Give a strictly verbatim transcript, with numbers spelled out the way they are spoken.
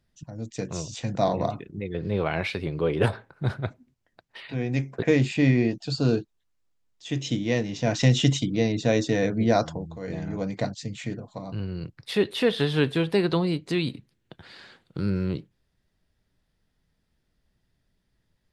反正只几嗯，千刀吧。那个那个那个玩意儿是挺贵的。对，你可以去就是去体验一下，先去体验一下一些 V R 头盔，如果嗯，你感兴趣的话。嗯，确确实是，就是这个东西就以，嗯，